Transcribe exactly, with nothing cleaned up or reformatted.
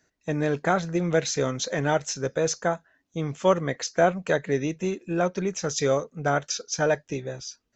En el cas d'inversions en arts de pesca, informe extern que acrediti la utilització d'arts selectives.